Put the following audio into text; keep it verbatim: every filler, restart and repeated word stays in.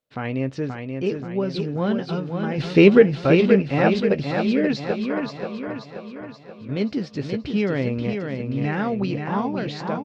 Finances, finances. It was it one was of one my favorite budgeting apps, but here's the years, the years, the years. Mint is disappearing. Now we all are stuck